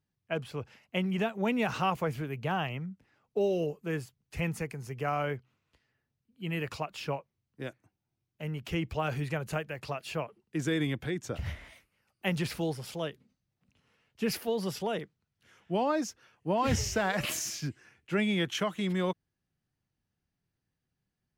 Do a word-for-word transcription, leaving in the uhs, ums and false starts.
Absolutely. And you don't when you're halfway through the game or there's ten seconds to go, you need a clutch shot. Yeah. And your key player who's going to take that clutch shot is eating a pizza and just falls asleep. Just falls asleep. Why is why is Sats drinking a chalky milk?